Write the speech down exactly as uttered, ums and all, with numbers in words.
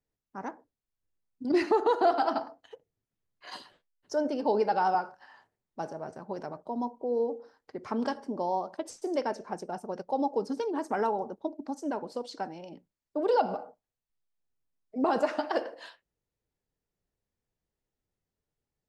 알아? 쫀디기 거기다가 막, 맞아, 맞아. 거기다 막 꺼먹고, 그리고 밤 같은 거 칼침 돼가지고 가져가서 거기다 꺼먹고, 선생님이 하지 말라고 하거든. 펑펑 터진다고 수업 시간에. 우리가, 마- 맞아.